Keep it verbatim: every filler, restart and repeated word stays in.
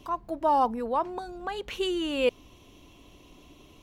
ก็กูบอกอยู่ว่ามึงไม่ผิด